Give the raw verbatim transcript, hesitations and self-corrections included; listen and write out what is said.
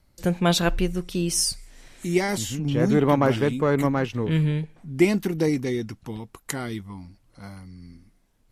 bastante mais rápido do que isso. E acho uhum. Já é do irmão mais velho para o irmão mais novo. Uhum. Dentro da ideia de pop caibam um,